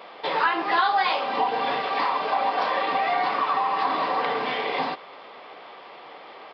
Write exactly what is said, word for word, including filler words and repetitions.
I'm going.